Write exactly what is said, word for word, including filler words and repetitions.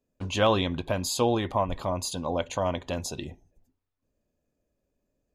of jellium depends solely upon the constant electronic density.